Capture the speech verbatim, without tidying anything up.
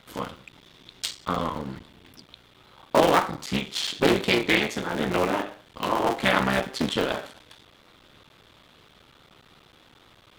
fun. Um, oh, I can teach baby cake dancing. I didn't know that. Oh, okay, I might have to teach her that.